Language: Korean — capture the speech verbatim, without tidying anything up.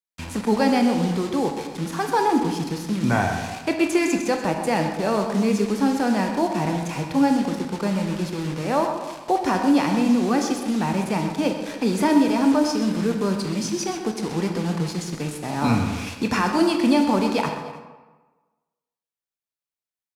그래서 보관하는 온도도 좀 선선한 곳이 좋습니다. 네. 햇빛을 직접 받지 않고요. 그늘지고 선선하고 바람이 잘 통하는 곳에 보관하는 게 좋은데요. 꽃 바구니 안에 있는 오아시스는 마르지 않게 한 이, 삼 일에 한 번씩은 물을 부어주면 싱싱한 꽃을 오랫동안 보실 수가 있어요. 음. 이 바구니 그냥 버리기